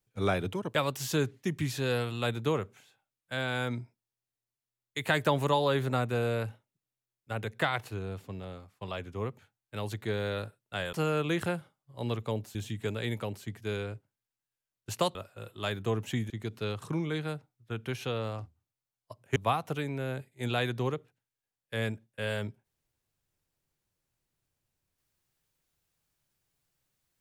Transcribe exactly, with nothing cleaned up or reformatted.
Leiderdorp. Ja, wat is uh, typisch uh, Leiderdorp? Uh, ik kijk dan vooral even naar de, naar de kaart uh, van, uh, van Leiderdorp. En als ik uh, nou ja, uh, liggen, aan de andere kant zie ik aan de ene kant zie ik de, de stad. Uh, Leiderdorp zie ik het uh, groen liggen. Ertussen uh, water in, uh, in Leiderdorp. En um,